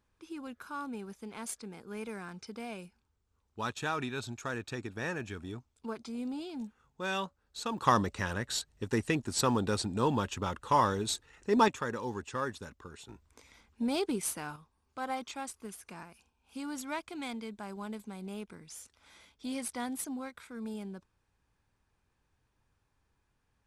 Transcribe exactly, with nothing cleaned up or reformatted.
He would call me with an estimate later on today. Watch out he doesn't try to take advantage of you. What do you mean? Well, some car mechanics, if they think that someone doesn't know much about cars, they might try to overcharge that person. Maybe so, but I trust this guy. He was recommended by one of my neighbors. He has done some work for me in the